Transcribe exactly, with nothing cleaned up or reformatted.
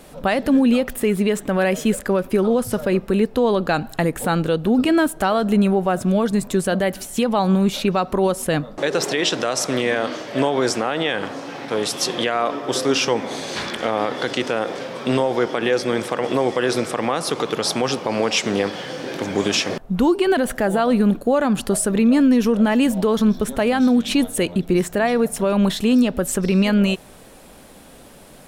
Поэтому лекция известного российского философа и политолога Александра Дугина стала для него возможностью задать все волнующие вопросы. Эта встреча даст мне новые знания, то есть я услышу э, какие-то новые полезную информ... новую полезную информацию, которая сможет помочь мне в будущем. Дугин рассказал юнкорам, что современный журналист должен постоянно учиться и перестраивать свое мышление под современные